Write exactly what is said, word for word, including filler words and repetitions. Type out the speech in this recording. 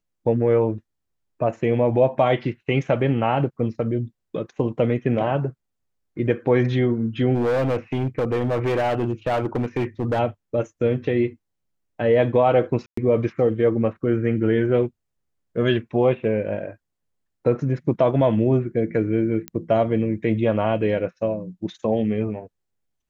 Como eu passei uma boa parte sem saber nada, porque eu não sabia absolutamente nada. E depois de, um- de um ano, assim, que eu dei uma virada de chave, comecei a estudar bastante, aí, aí agora eu consigo absorver algumas coisas em inglês, eu, eu vejo, poxa, é, tanto de escutar alguma música, que às vezes eu escutava e não entendia nada, e era só o som mesmo,